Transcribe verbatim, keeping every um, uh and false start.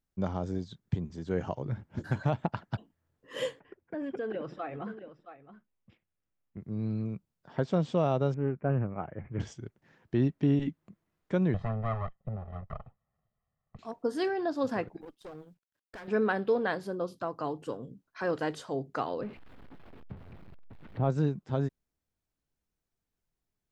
那他是品质最好的。但是真的有帅吗？真的有帅吗？嗯，还算帅啊，但是但是很矮，就是比比跟女生那么一模一样高。哦，可是因为那时候才国中，感觉蛮多男生都是到高中还有在抽高哎。他是他是